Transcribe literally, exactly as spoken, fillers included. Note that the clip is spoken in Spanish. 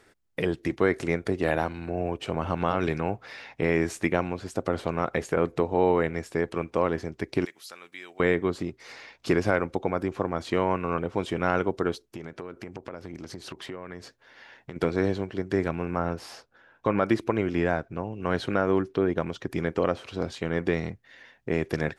el tipo de cliente ya era mucho más amable, ¿no? Es, digamos, esta persona, este adulto joven, este de pronto adolescente que le gustan los videojuegos y quiere saber un poco más de información o no le funciona algo, pero es- tiene todo el tiempo para seguir las instrucciones. Entonces es un cliente, digamos, más, con más disponibilidad, ¿no? No es un adulto, digamos, que tiene todas las frustraciones de eh, tener